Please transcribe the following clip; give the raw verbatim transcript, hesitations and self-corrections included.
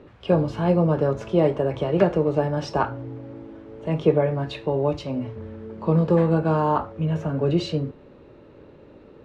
今日も最後までお付き合いいただきありがとうございました。Thank you very much for watching. この動画が皆さんご自身